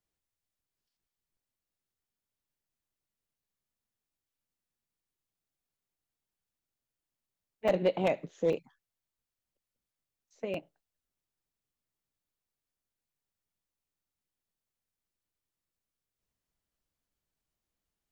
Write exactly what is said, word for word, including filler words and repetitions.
Perde- eh, sì, sì.